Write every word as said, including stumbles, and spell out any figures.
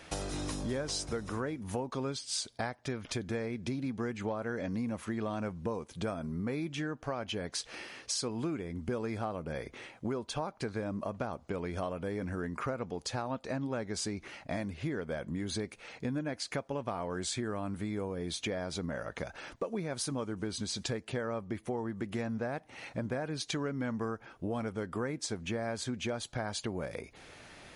Yes, the great vocalists active today, Dee Dee Bridgewater and Nina Freelon, have both done major projects saluting Billie Holiday. We'll talk to them about Billie Holiday and her incredible talent and legacy and hear that music in the next couple of hours here on V O A's Jazz America. But we have some other business to take care of before we begin that, and that is to remember one of the greats of jazz who just passed away.